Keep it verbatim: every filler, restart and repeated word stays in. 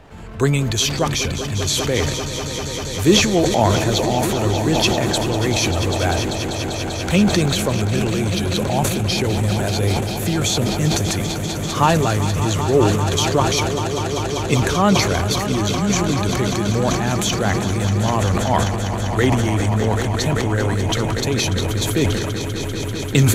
bringing destruction and despair. Visual art has offered a rich exploration of Abaddon. Paintings from the Middle Ages often show him as a fearsome entity, highlighting his role in destruction. In contrast, he is usually depicted more abstractly in modern art, radiating more contemporary interpretations of his figure. In